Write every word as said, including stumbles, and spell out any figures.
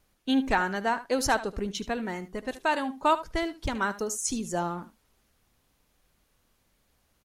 In Canada è usato principalmente per fare un cocktail chiamato Caesar.